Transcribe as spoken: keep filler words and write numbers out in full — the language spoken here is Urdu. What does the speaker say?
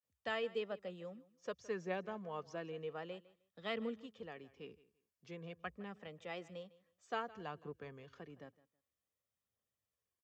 تائی دیوا قیوم سب سے زیادہ معاوضہ لینے والے غیر ملکی کھلاڑی تھے، جنہیں پٹنہ فرنچائز نے سات لاکھ روپے میں خریدا۔